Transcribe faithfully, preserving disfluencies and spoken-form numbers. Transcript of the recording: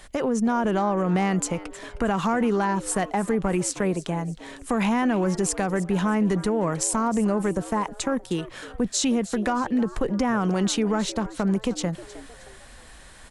It was not at all romantic, but a hearty laugh set everybody straight again, for Hannah was discovered behind the door, sobbing over the fat turkey, which she had forgotten to put down when she rushed up from the kitchen.